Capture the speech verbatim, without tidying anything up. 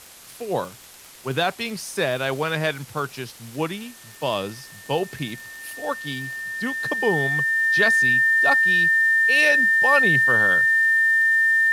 four. With that being said, I went ahead and purchased Woody, Buzz, Bo Peep, Forky, Duke Kaboom, Jessie, Ducky, and Bunny for her.